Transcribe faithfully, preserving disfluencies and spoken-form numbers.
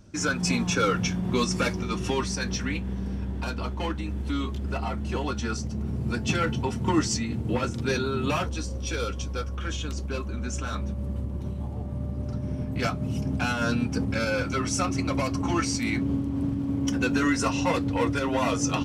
Byzantine church goes back to the fourth century, and according to the archaeologist, the church of Kursi was the largest church that Christians built in this land. Yeah, and uh, there is something about Kursi, that there is a hut, or there was a